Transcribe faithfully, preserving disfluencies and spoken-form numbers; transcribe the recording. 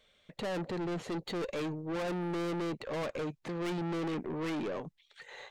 time to listen to a one minute or a three minute reel.